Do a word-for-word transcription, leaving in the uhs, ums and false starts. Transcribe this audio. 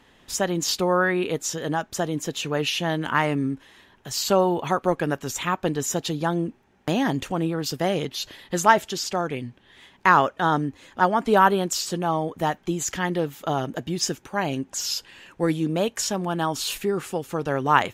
upsetting story. It's an upsetting situation. I am so heartbroken that this happened to such a young man, twenty years of age, his life just starting out. Um, I want the audience to know that these kind of uh, abusive pranks where you make someone else fearful for their life,